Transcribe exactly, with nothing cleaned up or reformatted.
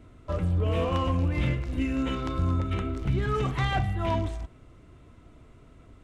What's wrong with you? You act so